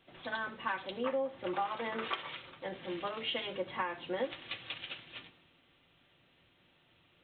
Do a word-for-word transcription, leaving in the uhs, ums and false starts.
some pack of needles, some bobbins, and some low shank attachments.